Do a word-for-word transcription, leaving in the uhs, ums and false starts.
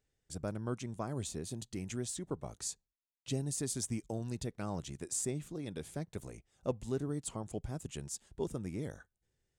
about emerging viruses and dangerous superbugs. Genesis is the only technology that safely and effectively obliterates harmful pathogens both in the air